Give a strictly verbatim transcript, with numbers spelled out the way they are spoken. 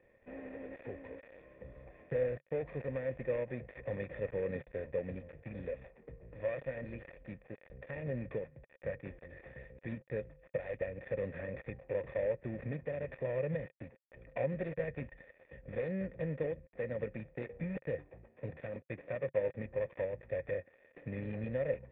Fokus. Der Fokus am Montagabend, am Mikrofon ist der Dominik Biller. Wahrscheinlich gibt es keinen Gott, sagt jetzt Schweizer Freidenker und hängt jetzt Plakat auf mit dieser klaren Message. Andere sagen, wenn ein Gott, dann aber bitte unseren und kämpfen jetzt ebenfalls mit Plakat gegen neue Minarette.